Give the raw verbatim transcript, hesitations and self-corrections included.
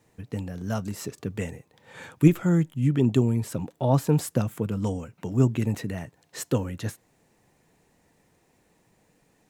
than the lovely Sister Bennett. We've heard you've been doing some awesome stuff for the Lord, but we'll get into that story just